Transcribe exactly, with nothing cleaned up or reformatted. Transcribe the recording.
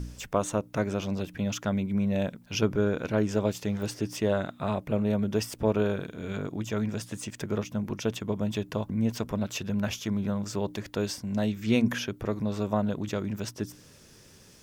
Pasa tak zarządzać pieniążkami gminy, żeby realizować te inwestycje, a planujemy dość spory y, udział inwestycji w tegorocznym budżecie, bo będzie to nieco ponad siedemnaście milionów złotych. To jest największy prognozowany udział inwestycji